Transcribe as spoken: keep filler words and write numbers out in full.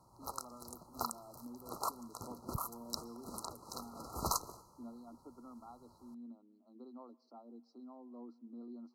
Magazine and, and getting all excited, seeing all those millions